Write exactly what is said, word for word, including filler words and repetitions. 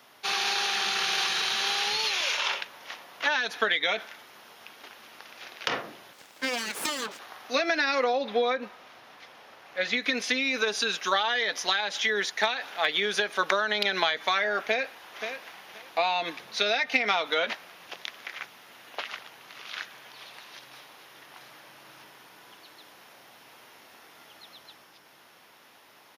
Yeah, it's pretty good. Limbing out old wood. As you can see, this is dry. It's last year's cut. I use it for burning in my fire pit. pit. Um, so that came out good.